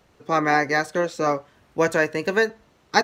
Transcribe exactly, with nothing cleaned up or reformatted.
upon Madagascar. So what do I think of it? I